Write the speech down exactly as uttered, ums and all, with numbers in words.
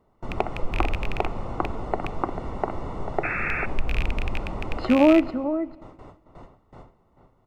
George, George.